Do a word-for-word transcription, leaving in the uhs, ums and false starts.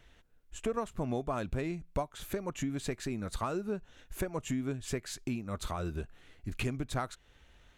Støt os på MobilePay, boks femogtyve seks enogtredive, femogtyve seks enogtredive. Et kæmpe tak.